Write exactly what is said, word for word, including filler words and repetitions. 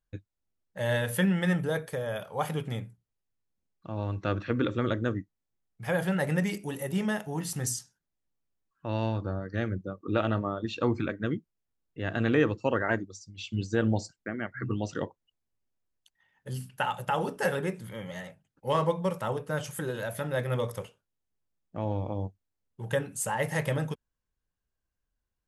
آه فيلم مين ان بلاك آه واحد واثنين. اه، انت بتحب الافلام الاجنبي؟ بحب الافلام الاجنبي والقديمه وويل سميث. اه، ده جامد ده. لا، انا ماليش قوي في الاجنبي. يعني انا ليا بتفرج عادي، بس مش مش زي المصري، فاهم؟ يعني بحب المصري اكتر. التع- اتعودت اغلبيه يعني وانا بكبر اتعودت انا اشوف الافلام الاجنبيه اكتر. اه، اه. وكان ساعتها كمان كنت